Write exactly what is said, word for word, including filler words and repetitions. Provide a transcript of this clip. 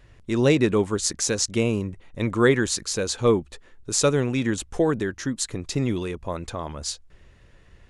Elated over success gained and greater success hoped, the Southern leaders poured their troops continually upon Thomas.